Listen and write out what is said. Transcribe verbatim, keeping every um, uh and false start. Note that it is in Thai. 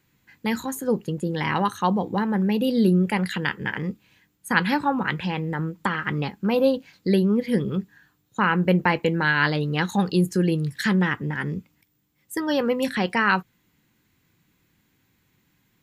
ในข้อสรุปจริงๆแล้วอะเขาบอกว่ามันไม่ได้ลิงก์กันขนาดนั้นสารให้ความหวานแทนน้ำตาลเนี่ยไม่ได้ลิงก์ถึงความเป็นไปเป็นมาอะไรอย่างเงี้ยของอินซูลินขนาดนั้นซึ่งก็ยังไม่มีใครกล้า